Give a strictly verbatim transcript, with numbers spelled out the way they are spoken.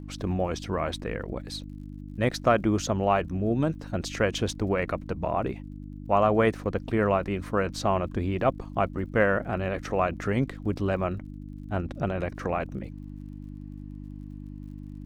to moisturize the airways. Next, I do some light movement and stretches to wake up the body. While I wait for the Clearlight infrared sauna to heat up, I prepare an electrolyte drink with lemon and an electrolyte mix.